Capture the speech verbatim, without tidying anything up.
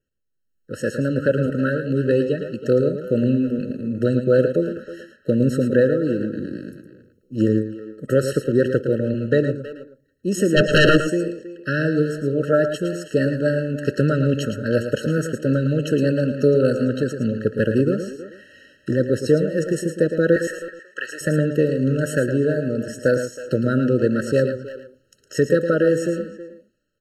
O sea, es una mujer normal, muy bella y todo, con un buen cuerpo, con un sombrero y, y el rostro cubierto por un velo. Y se le aparece a los borrachos que andan, que toman mucho, a las personas que toman mucho y andan todas las noches como que perdidos. Y la cuestión es que se te aparece precisamente en una salida donde estás tomando demasiado. Se te aparece